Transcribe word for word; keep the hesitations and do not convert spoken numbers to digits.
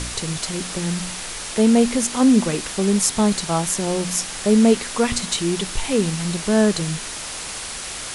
to imitate them. They make us ungrateful in spite of ourselves. They make gratitude a pain and a burden.